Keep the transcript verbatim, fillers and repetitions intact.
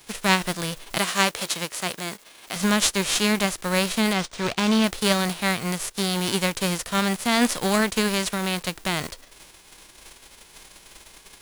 moved rapidly at a high pitch of excitement, as much through sheer desperation as through any appeal inherent in the scheme either to his common sense or to his romantic bent.